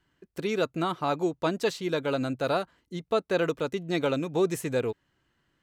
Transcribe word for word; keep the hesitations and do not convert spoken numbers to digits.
ತ್ರಿರತ್ನ ಹಾಗೂ ಪಂಚಶೀಲಗಳ ನಂತರ ಇಪ್ಪತ್ತೆರೆಡು ಪ್ರತಿಜ್ಞೆಗಳನ್ನು ಬೋಧಿಸಿದರು.